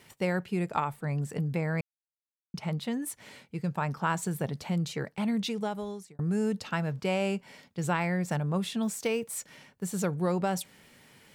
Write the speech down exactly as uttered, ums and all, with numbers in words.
therapeutic offerings in varying intentions. You can find classes that attend to your energy levels, your mood, time of day, desires, and emotional states. This is a robust